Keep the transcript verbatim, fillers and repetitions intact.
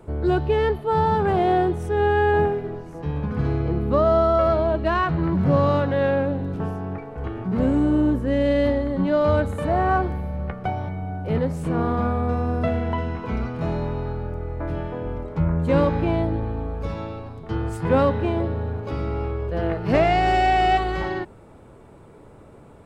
looking for answers in forgotten corners, losing yourself in a song, joking, stroking the hair.